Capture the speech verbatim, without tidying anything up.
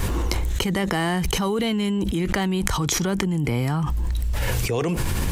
게다가 겨울에는 일감이 더 줄어드는데요. 여름